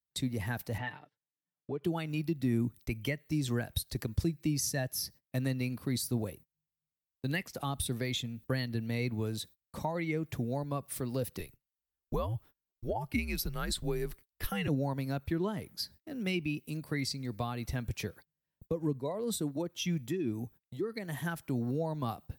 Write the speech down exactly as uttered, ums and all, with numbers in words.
to you have to have? What do I need to do to get these reps, to complete these sets, and then to increase the weight? The next observation Brandon made was cardio to warm up for lifting. Well, walking is a nice way of kind of warming up your legs and maybe increasing your body temperature. But regardless of what you do, you're going to have to warm up